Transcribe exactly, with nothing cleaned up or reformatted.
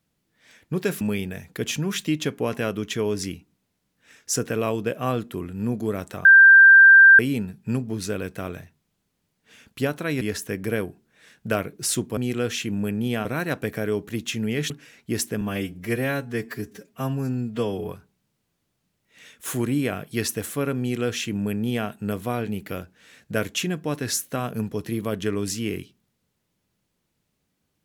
Nu te fă mâine, căci nu știi ce poate aduce o zi. Să te laude altul, nu gura ta. Străin, nu buzele tale. Piatra este greu, dar supă milă și mânia, rarea pe care o pricinuiești este mai grea decât amândouă. Furia este fără milă și mânia năvalnică, dar cine poate sta împotriva geloziei?